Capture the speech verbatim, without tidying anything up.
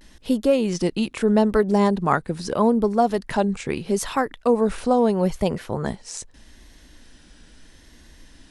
He gazed at each remembered landmark of his own beloved country, his heart overflowing with thankfulness.